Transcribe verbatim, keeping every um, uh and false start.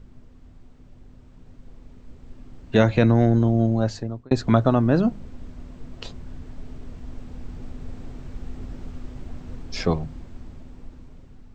Pior que eu não, não, essa eu não conheço. Como é que é o nome mesmo? Show.